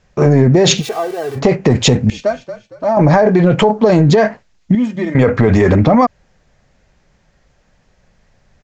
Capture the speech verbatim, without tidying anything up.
beş kişi ayrı ayrı tek tek çekmişler. Tamam mı? Her birini toplayınca yüz birim yapıyor diyelim, tamam mı?